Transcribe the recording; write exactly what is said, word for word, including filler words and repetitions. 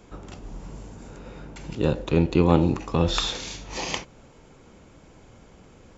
ya twenty one because